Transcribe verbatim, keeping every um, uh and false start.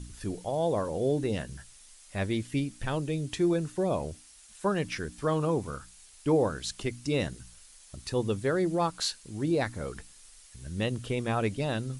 through all our old inn, heavy feet pounding to and fro, furniture thrown over, doors kicked in, until the very rocks re-echoed, and the men came out again